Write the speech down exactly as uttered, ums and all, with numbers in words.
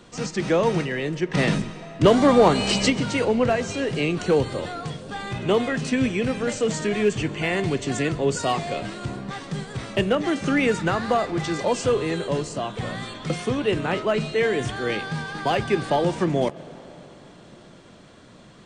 Places to go when you're in Japan. Number one, Kichi-Kichi Omurice in Kyoto. Number two, Universal Studios Japan, which is in Osaka. And number three is Namba, which is also in Osaka. The food and nightlife there is great. Like and follow for more.